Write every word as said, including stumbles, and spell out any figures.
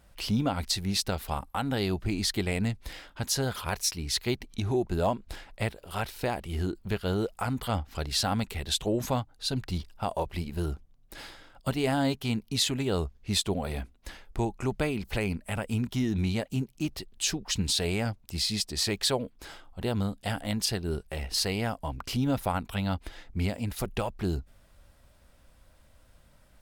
Klimaaktivister fra andre europæiske lande har taget retslige skridt i håbet om, at retfærdighed vil redde andre fra de samme katastrofer, som de har oplevet. Og det er ikke en isoleret historie. På global plan er der indgivet mere end tusind sager de sidste seks år, og dermed er antallet af sager om klimaforandringer mere end fordoblet.